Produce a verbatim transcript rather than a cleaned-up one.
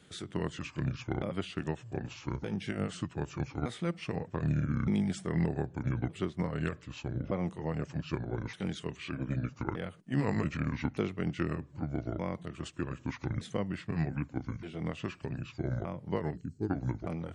Sytuacja szkolnictwa wyższego w Polsce będzie sytuacją coraz lepszą. Pani minister Nowa pewnie dobrze zna, jakie są warunkowania funkcjonowania szkolnictwa wyższego w innych krajach. I mam nadzieję, że też będzie próbowała także wspierać to szkolnictwo, abyśmy mogli powiedzieć, że nasze szkolnictwo ma warunki porównywalne